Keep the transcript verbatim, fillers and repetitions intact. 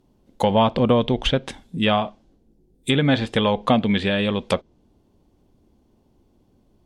kovat odotukset ja ilmeisesti loukkaantumisia ei ollut